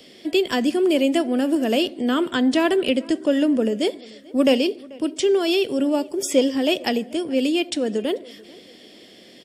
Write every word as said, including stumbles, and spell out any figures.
அதிகம் நிறைந்த உணவுகளை நாம் அன்றாடம் எடுத்துக்கொள்ளும் பொழுது உடலில் புற்றுநோயை உருவாக்கும் செல்களை அழித்து வெளியேற்றுவதுடன்